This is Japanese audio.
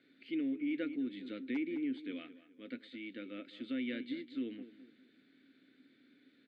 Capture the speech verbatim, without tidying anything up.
昨日、飯田浩司ザ・デイリーニュースでは、私、飯田が取材や事実をも